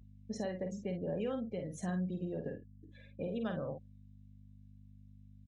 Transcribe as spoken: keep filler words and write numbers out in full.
された時点では よんてんさんビリオドル、えー、今の